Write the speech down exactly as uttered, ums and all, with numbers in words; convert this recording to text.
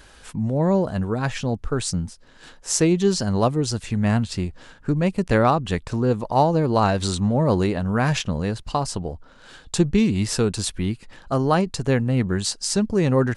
moral and rational persons, sages and lovers of humanity, who make it their object to live all their lives as morally and rationally as possible, to be, so to speak, a light to their neighbors simply in order